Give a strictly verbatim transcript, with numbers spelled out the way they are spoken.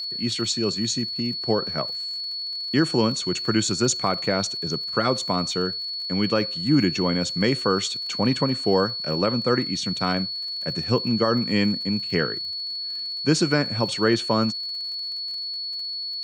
Easter Seals U C P Port Health. Earfluence, which produces this podcast, is a proud sponsor, and we'd like you to join us May first, twenty twenty-four at eleven thirty Eastern Time at the Hilton Garden Inn in Cary. This event helps raise funds